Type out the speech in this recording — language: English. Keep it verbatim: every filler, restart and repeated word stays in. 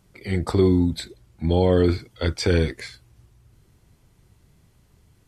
includes Mars Attacks!